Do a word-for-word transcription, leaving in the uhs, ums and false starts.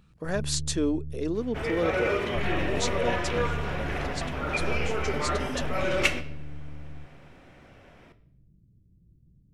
Perhaps, too, a little political economy was at that time practiced as much as today.